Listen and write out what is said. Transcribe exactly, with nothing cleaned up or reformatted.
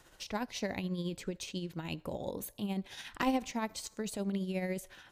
structure I need to achieve my goals. And I have tracked for so many years